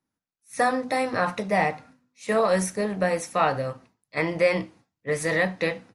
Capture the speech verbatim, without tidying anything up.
Some time after that, Shaw is killed by his father, and then resurrected